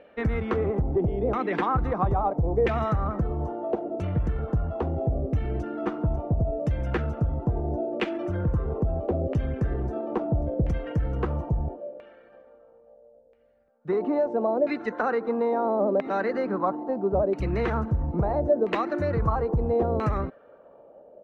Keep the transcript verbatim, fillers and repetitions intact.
ਮੇਰੀਏ ਹੀਰਿਆਂ ਦੇ ਹਾਰ ਜਿਹਾ ਯਾਰ ਹੋ ਗਿਆ देखे आसमान विच तारे किन्ने आ मैं तारे देख वक्त गुजारे किन्ने आ मैं जज्बात मेरे मारे किन्ने आ